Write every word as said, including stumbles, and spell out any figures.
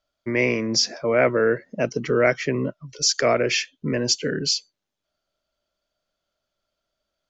remains, however, at the direction of the Scottish ministers.